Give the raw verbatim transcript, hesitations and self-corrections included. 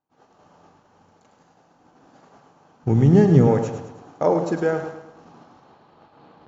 У меня не очень, а у тебя?